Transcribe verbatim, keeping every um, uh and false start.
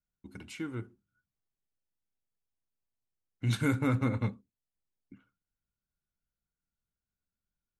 lucrativa?